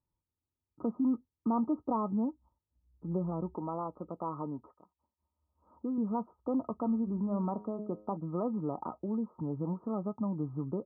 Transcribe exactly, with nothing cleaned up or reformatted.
Prosím, mám to správně? Zdvihla ruku malá copatá Hanička. Její hlas v ten okamžik zněl Markétě tak vlezle a úlisně, že musela zatnout zuby